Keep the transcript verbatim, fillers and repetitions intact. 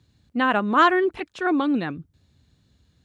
not a modern picture among them.